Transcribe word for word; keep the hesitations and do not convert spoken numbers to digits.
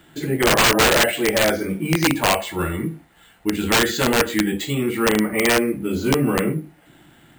This particular hardware actually has an EasyTalks room, which is very similar to the Teams room and the Zoom room.